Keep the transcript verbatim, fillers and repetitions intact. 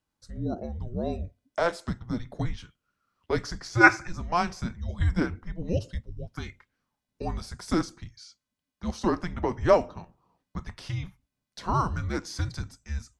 more on the wrong aspect of that equation. Like, success is a mindset. You'll hear that people, most people will think on the success piece. They'll start thinking about the outcome. But the key term in that sentence is